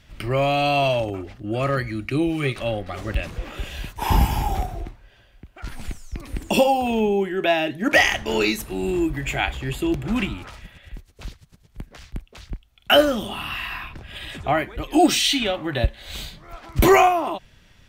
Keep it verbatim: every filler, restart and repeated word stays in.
Bro, what are you doing? Oh my, we're dead. Oh, you're bad. You're bad, boys. Ooh, you're trash. You're so booty. Oh. Alright. Oh, shit. We're dead. Bro!